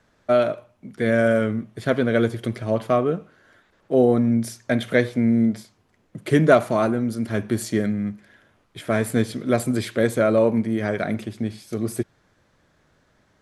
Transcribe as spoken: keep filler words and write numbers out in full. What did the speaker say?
Äh, der, ich habe ja eine relativ dunkle Hautfarbe und entsprechend Kinder vor allem sind halt bisschen, ich weiß nicht, lassen sich Späße erlauben, die halt eigentlich nicht so lustig